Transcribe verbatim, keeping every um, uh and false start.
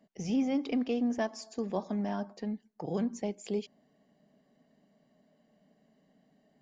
Sie sind im Gegensatz zu Wochenmärkten grundsätzlich